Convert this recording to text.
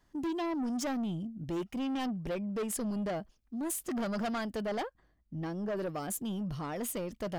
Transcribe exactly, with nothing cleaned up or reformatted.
ದಿನಾ ಮುಂಜಾನಿ ಬೇಕರಿನ್ಯಾಗ್ ಬ್ರೆಡ್ ಬೇಯ್ಸು ಮುಂದ ಮಸ್ತ್ ಘಮಘಮ ಅಂತದಲಾ, ನಂಗ್ ಅದ್ರ ವಾಸ್ನಿ ಭಾಳ ಸೇರ್ತದ.